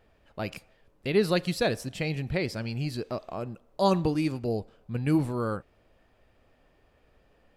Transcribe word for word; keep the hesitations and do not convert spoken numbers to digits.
Like, it is, like you said, it's the change in pace. I mean, he's a, an unbelievable maneuverer.